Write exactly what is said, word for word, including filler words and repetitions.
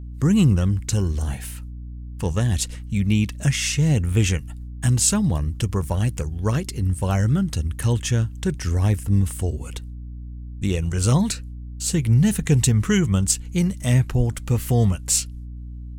bringing them to life. For that, you need a shared vision and someone to provide the right environment and culture to drive them forward. The end result? Significant improvements in airport performance.